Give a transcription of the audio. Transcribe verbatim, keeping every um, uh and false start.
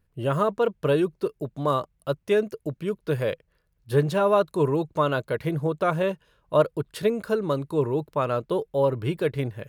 यहाँ पर प्रयुक्त उपमा अत्यन्त उपयुक्त है, झंझावात को रोक पाना कठिन होता है और उच्छृंखल मन को रोक पाना तो और भी कठिन है।